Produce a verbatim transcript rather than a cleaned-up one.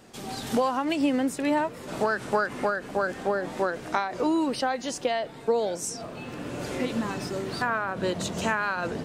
Well, how many humans do we have? Work, work, work, work, work, work. Uh, ooh, should I just get rolls? Hate Maslow's. Cabbage, cabbage.